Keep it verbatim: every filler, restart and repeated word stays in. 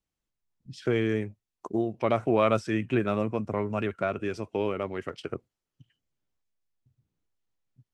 Sí, uh, para jugar así, inclinando el control Mario Kart y esos juegos era muy fácil.